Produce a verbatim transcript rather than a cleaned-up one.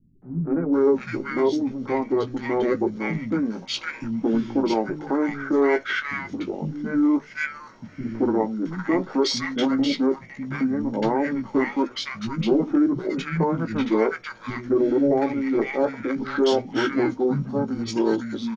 He's anywhere else but metal, he's in contact with metal, but no stains. So we put it on the crankshaft, we put it on here, we put it on the eccentric, one little bit, clean and around the eccentric, rotate it, always trying to do that, get a little on the uh, axle of the shaft right where it goes through these uh,